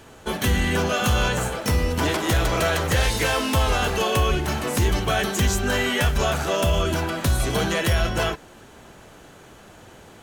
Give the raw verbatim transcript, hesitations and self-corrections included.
Нет, я бродяга молодой, симпатичный я плохой, сегодня рядом